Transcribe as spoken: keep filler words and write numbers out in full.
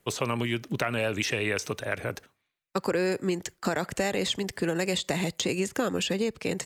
hanem hogy utána elviselje ezt a terhet. Akkor ő mint karakter és mint különleges tehetség izgalmas egyébként?